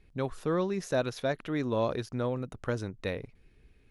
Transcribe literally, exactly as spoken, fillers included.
No thoroughly satisfactory law is known at the present day.